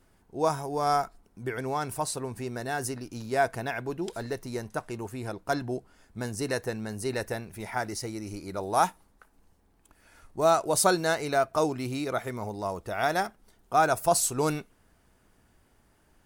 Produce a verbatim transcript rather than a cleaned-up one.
وهو بعنوان فصل في منازل إياك نعبد، التي ينتقل فيها القلب منزلة منزلة في حال سيره إلى الله. ووصلنا إلى قوله رحمه الله تعالى: قال: فصل